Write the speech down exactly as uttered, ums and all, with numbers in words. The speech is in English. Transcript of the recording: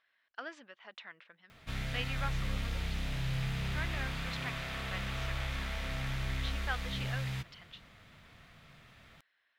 Elizabeth had turned from him. Lady Russell was it. Her nerves were strengthened by these circumstances. She felt that she owed him attention.